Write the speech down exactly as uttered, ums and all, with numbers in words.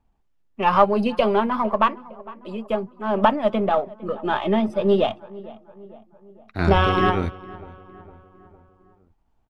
Là không, ở dưới chân nó nó không có bánh, ở dưới chân nó là bánh ở trên đầu, ngược lại nó sẽ như vậy. À tôi biết là rồi.